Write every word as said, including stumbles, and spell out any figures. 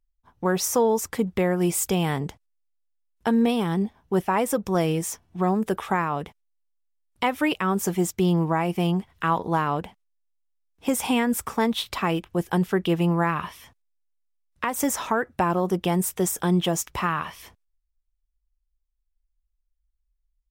where souls could barely stand. A man, with eyes ablaze, roamed the crowd, every ounce of his being writhing out loud. His hands clenched tight with unforgiving wrath, as his heart battled against this unjust path.